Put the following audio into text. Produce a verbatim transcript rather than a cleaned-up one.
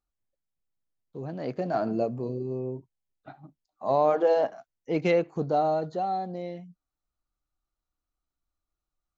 तो है ना, एक है ना लब, और एक है खुदा जाने।